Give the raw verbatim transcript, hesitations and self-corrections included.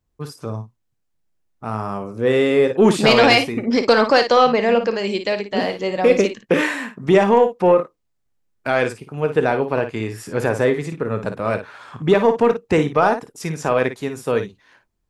Justo. A ver. Uy, Menos ahora es, sí. me conozco de todo, menos lo que me dijiste ahorita de, de Dragoncito. Viajo por. A ver, es que cómo te la hago para que, o sea, sea difícil, pero no tanto. A ver, viajo por Teyvat sin saber quién soy.